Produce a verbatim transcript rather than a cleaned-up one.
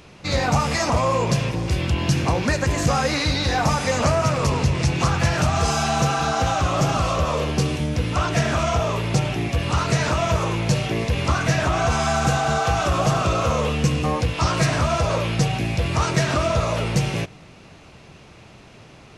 É rock and roll, aumenta que isso aí é rock and roll. Rock and roll, rock and roll, rock and roll, rock and roll, rock and roll, rock and roll.